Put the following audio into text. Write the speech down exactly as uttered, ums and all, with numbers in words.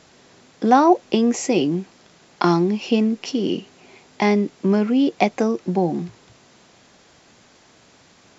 Low Ing Sing, Ang Hin Kee and Marie Ethel Bong.